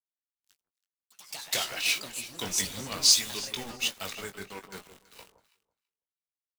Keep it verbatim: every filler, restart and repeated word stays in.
Cash continúa haciendo tours alrededor del mundo.